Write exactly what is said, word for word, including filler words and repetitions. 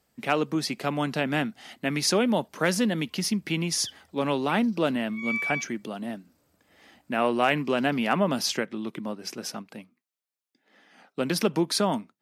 Calabusi come one time em. Na mi soy mo present na mi kissing pinis lon olain blanem lon country blanem. Na olain blanem mi ama ma stret lukimo this le something. Lon dis la book song.